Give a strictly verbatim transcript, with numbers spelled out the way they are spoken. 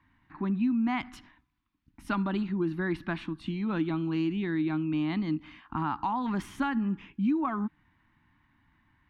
When you met somebody who was very special to you, a young lady or a young man, and uh, all of a sudden you are